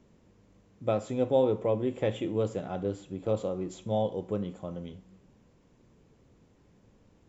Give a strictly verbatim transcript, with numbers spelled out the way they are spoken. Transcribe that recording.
but Singapore will probably catch it worse than others because of its small open economy